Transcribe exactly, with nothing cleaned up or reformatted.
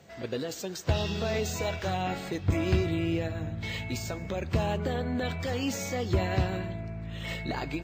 Madalas ang standby sa cafeteria, isang barkada na kay saya, laging